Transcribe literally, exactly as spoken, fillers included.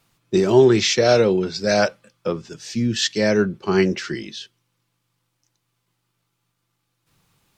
The only shadow was that of the few scattered pine trees.